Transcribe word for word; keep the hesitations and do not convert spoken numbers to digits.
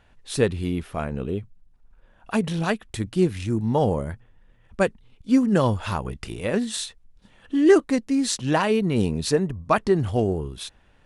said he finally. "I'd like to give you more, but you know how it is. Look at these linings and buttonholes.